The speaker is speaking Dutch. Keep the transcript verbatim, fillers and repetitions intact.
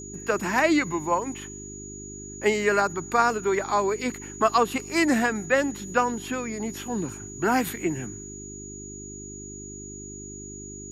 dat hij je bewoont en je je laat bepalen door je oude ik. Maar als je in hem bent, dan zul je niet zondigen. Blijf in hem.